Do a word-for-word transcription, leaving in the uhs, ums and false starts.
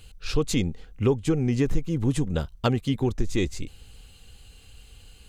সচিন, লোকজন নিজে থেকেই বুঝুক না আমি কি করতে চেয়েছি।